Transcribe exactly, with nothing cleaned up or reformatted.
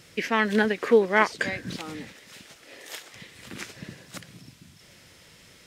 You found another cool rock. Scrapes on it.